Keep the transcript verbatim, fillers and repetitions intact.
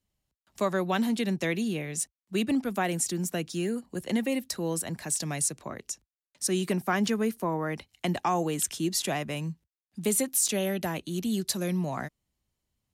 For over one hundred thirty years, we've been providing students like you with innovative tools and customized support, so you can find your way forward and always keep striving. Visit strayer dot e d u to learn more.